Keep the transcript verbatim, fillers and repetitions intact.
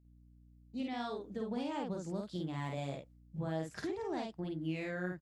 You know, the way I was looking at it was kind of like when you're